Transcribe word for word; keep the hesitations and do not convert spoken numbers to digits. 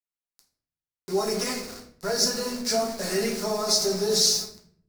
You want to get President Trump at any cost in this